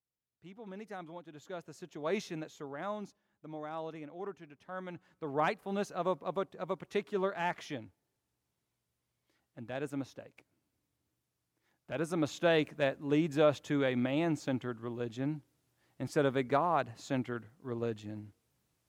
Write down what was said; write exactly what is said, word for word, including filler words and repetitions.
People many times want to discuss the situation that surrounds the morality in order to determine the rightfulness of a, of a, of a particular action. And that is a mistake. That is a mistake that leads us to a man-centered religion instead of a God-centered religion.